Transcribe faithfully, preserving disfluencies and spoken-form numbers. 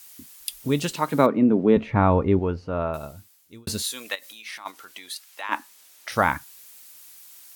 we just talked about in The Witch how it was uh, it was assumed that Esham produced that track.